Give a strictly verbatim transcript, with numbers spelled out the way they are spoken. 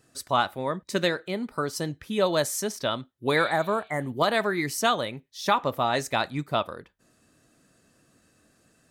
platform to their in-person P O S system, wherever and whatever you're selling, Shopify's got you covered.